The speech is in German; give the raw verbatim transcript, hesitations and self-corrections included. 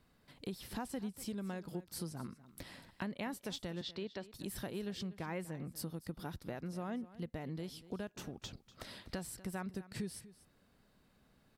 Ich fasse die Ziele mal grob zusammen. An erster Stelle steht, dass die israelischen Geiseln zurückgebracht werden sollen, lebendig oder tot. Das gesamte Küsten